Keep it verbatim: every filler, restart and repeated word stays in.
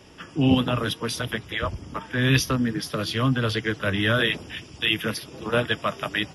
hubo una respuesta efectiva por parte de esta administración, de la Secretaría de, de Infraestructura del departamento.